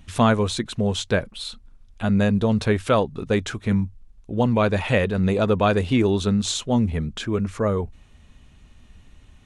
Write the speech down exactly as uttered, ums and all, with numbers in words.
five or six more steps, and then Dante felt that they took him one by the head and the other by the heels and swung him to and fro.